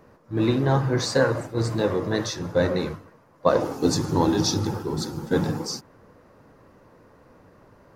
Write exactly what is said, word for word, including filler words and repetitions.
Melina herself was never mentioned by name, but was acknowledged in the closing credits.